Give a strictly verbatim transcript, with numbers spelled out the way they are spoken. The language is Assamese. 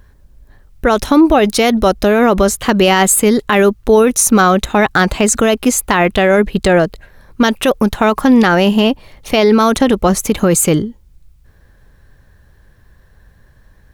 প্ৰথম পৰ্যায়ত বতৰৰ অৱস্থা বেয়া আছিল আৰু পৰ্টছমাউথৰ আঠাইছ গৰাকী ষ্টাৰ্টাৰৰ ভিতৰত মাত্ৰ ওঠৰখন নাৱেহে ফেলমাউথত উপস্থিত হৈছিল।